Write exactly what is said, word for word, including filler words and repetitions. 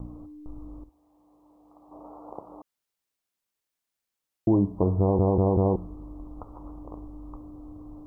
Ой, пожалуйста.